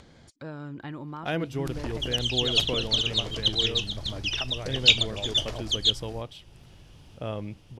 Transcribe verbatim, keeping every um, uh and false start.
Uh, eine Hommage. I am a Jordan Peele fanboy. That's probably the only thing I'm a fanboy of. Anything that Jordan Peele touches, I guess I'll watch. Um,